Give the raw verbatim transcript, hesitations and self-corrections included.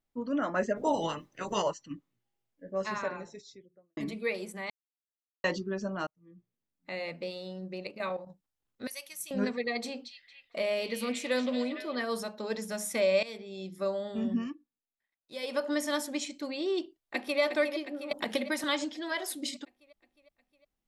Tudo não, mas é boa. Eu gosto. Eu gosto de série A nesse estilo de também. Grey's, né? É, de Grey's Anatomy. É bem, bem legal. Mas é que assim, na No- verdade, é, eles vão tirando muito, né, os atores da série, vão. Uhum. E aí vai começando a substituir aquele ator que. Aquele personagem que não era substituído.